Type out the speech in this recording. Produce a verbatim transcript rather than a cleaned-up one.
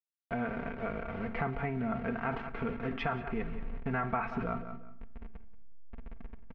uh, a campaigner, an advocate, a champion, an ambassador.